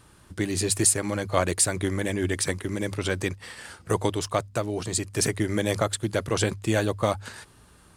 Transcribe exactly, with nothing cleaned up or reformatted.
tyypillisesti semmoinen kahdeksankymmentä yhdeksänkymmentä prosentin rokotuskattavuus, niin sitten se kymmenen kaksikymmentä prosenttia, joka